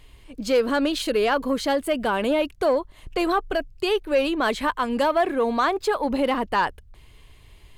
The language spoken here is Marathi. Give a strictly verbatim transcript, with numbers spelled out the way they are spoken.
जेव्हा मी श्रेया घोषालचे गाणे ऐकतो तेव्हा प्रत्येक वेळी माझ्या अंगावर रोमांच उभे राहतात.